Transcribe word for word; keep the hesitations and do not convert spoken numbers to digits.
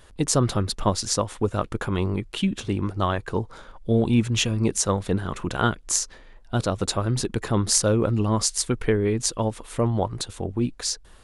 It sometimes passes off without becoming acutely maniacal or even showing itself in outward acts. At other times it becomes so and lasts for periods of from one to four weeks.